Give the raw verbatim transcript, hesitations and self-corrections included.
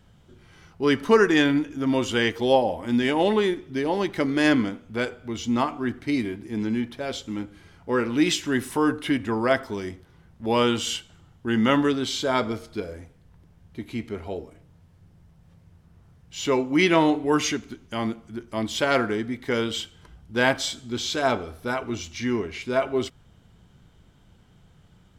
Well, he put it in the Mosaic Law. And the only, the only commandment that was not repeated in the New Testament, or at least referred to directly, was remember the Sabbath day to keep it holy. So we don't worship on, on Saturday because that's the Sabbath. That was Jewish. That was